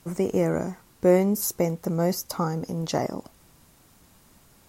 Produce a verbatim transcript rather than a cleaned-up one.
Of the era, Burns spent the most time in jail.